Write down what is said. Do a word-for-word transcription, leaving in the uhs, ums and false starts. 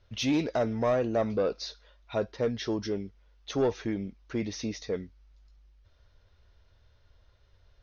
Jean and Mary Lambert had ten children, two of whom predeceased him.